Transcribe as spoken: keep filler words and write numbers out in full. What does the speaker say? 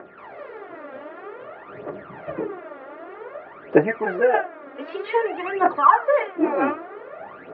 The heck was that? Is he trying to get in the closet? Mm-mm.